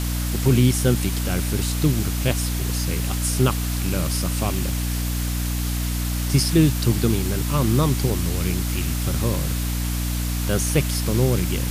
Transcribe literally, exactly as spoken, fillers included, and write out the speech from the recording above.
och polisen fick därför stor press på sig att snabbt lösa fallet. Till slut tog de in en annan tonåring till förhör. Den sextonårige